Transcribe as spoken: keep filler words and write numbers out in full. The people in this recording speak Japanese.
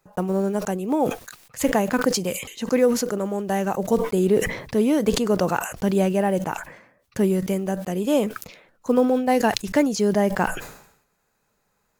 ったものの中にも、世界各地で食料不足の問題が起こっているという出来事が取り上げられたという点だったりで、この問題がいかに重大か